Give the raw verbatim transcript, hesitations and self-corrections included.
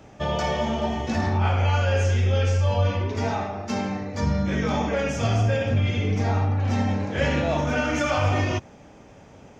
Agradecido estoy que tú pensaste en mí.